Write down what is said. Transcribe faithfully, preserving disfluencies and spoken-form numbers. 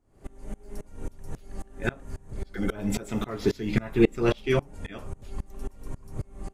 Yep. Just gonna go ahead and set some cards just so you can activate Celestial. Yep.